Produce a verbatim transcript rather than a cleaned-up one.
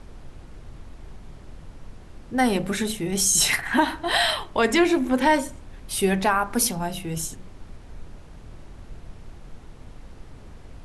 那也不是学习，我就是不太学渣，不喜欢学习。